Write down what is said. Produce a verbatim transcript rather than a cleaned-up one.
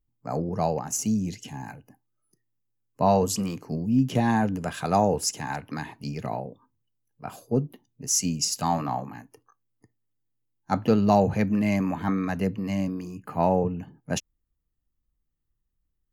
و او را اسیر کرد. باز نیکویی کرد و خلاص کرد مهدی را و خود به سیستان آمد. عبدالله ابن محمد ابن میکال و